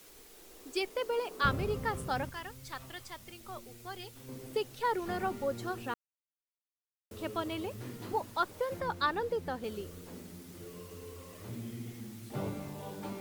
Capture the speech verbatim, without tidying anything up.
ଯେତେବେଳେ ଆମେରିକା ସରକାର ଛାତ୍ରଛାତ୍ରୀଙ୍କ ଉପରେ ଶିକ୍ଷା ଋଣର ବୋଝ ହ୍ରାସ ନେଲେ, ମୁଁ ଅତ୍ୟନ୍ତ ଆନନ୍ଦିତ ହେଲି।